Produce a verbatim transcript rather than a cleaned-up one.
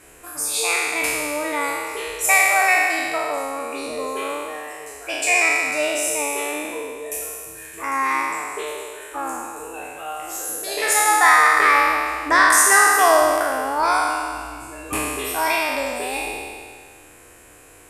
Kasi syempre umulan. Cellphone na tipo ko, Vivo. Picture natin Jason. Ah, oh. Dito sa baba, box ng phone ko. Sorry, madumi.